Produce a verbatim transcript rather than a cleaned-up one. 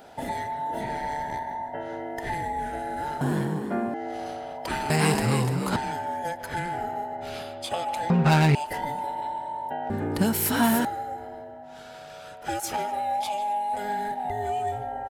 抬头看白的帆。